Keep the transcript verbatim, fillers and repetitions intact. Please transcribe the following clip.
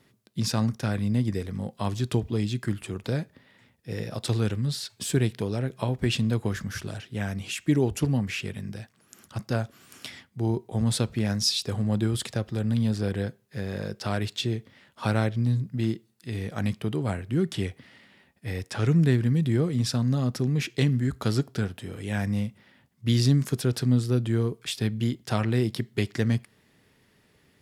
insanlık tarihine gidelim. O avcı toplayıcı kültürde e, atalarımız sürekli olarak av peşinde koşmuşlar. Yani hiçbiri oturmamış yerinde. Hatta bu Homo sapiens, işte Homo Deus kitaplarının yazarı, e, tarihçi Harari'nin bir e, anekdotu var. Diyor ki e, tarım devrimi diyor insanlığa atılmış en büyük kazıktır diyor. Yani bizim fıtratımızda diyor işte bir tarlaya ekip beklemek